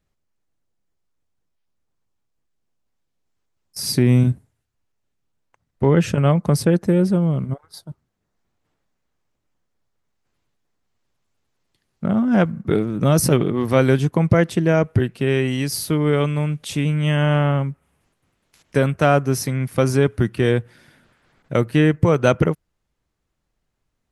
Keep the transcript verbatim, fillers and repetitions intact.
Sim. Poxa, não, com certeza, mano. Nossa. Não, é, nossa, valeu de compartilhar, porque isso eu não tinha tentado assim fazer, porque é o que, pô, dá pra